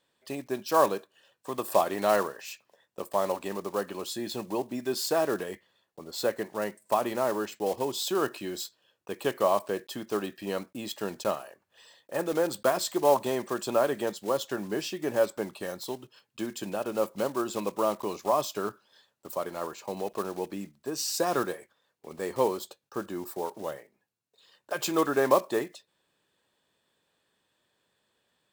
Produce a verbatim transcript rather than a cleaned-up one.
eighteenth in Charlotte for the Fighting Irish. The final game of the regular season will be this Saturday when the second-ranked Fighting Irish will host Syracuse, the kickoff at two thirty p m Eastern Time. And the men's basketball game for tonight against Western Michigan has been canceled due to not enough members on the Broncos roster. The Fighting Irish home opener will be this Saturday when they host Purdue Fort Wayne. That's your Notre Dame update.